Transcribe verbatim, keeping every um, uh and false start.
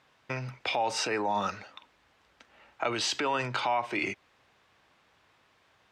Paul Celan. I was spilling coffee